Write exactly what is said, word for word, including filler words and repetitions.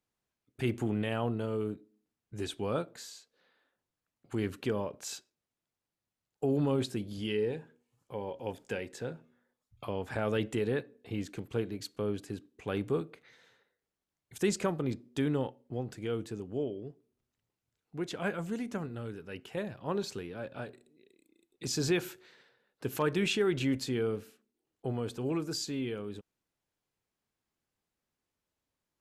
people now know this works. We've got almost a year of, of data of how they did it. He's completely exposed his playbook. If these companies do not want to go to the wall, which I, I really don't know that they care, honestly. I, I, it's as if the fiduciary duty of almost all of the C E Os